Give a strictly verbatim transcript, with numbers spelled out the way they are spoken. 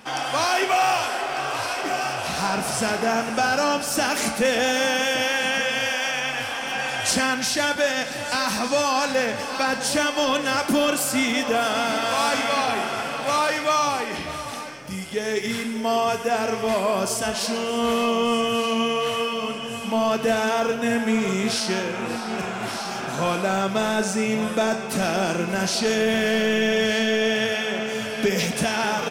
وای وای حرف زدن برام سخته، چند شب احوال بچه‌مو نپرسیدم. وای وای وای وای دیگه این مادر واسشون مادر نمیشه، حالم از این بدتر نشه بهتر